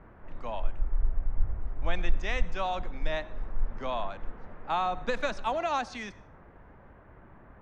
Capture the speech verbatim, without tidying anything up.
God. When the dead dog met God. Uh, but first, I want to ask you